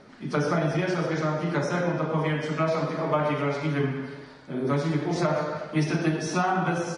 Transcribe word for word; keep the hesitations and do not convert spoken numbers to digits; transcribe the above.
I to jest koniec wiersza, zbierzę nam kilka sekund, to powiem, przepraszam tych o bardziej wrażliwym, wrażliwych uszach. Niestety sam bez